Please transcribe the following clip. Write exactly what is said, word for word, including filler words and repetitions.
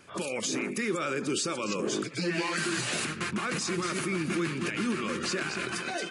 positiva de tus sábados. Máxima cincuenta y uno Chat.